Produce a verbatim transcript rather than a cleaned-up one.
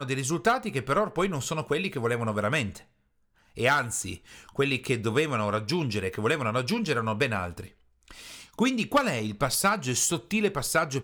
dei risultati che però poi non sono quelli che volevano veramente, e anzi quelli che dovevano raggiungere, che volevano raggiungere, erano ben altri. Quindi qual è il passaggio, il sottile passaggio